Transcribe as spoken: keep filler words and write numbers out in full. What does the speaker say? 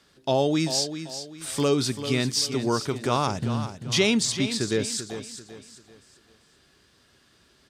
always, always flows against, against the work of God. God. James speaks James of this. Speaks of this.